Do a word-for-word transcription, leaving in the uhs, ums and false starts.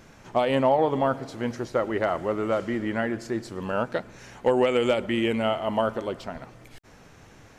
Uh, in all of the markets of interest that we have, whether that be the United States of America or whether that be in a, a market like China.